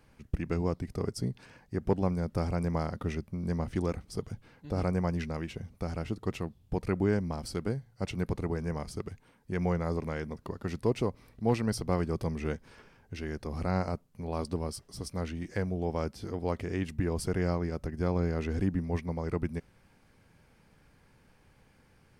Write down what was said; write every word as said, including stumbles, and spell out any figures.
príbehu a týchto vecí, je podľa mňa tá hra nemá, akože nemá filler v sebe. Tá hra nemá nič navyše. Tá hra všetko, čo potrebuje, má v sebe a čo nepotrebuje, nemá v sebe. Je môj názor na jednotku. Akože to, čo môžeme sa baviť o tom, že, že je to hra a Last of Us sa snaží emulovať voľaké há bé ó seriály a tak ďalej a že hry by možno mali robiť ne-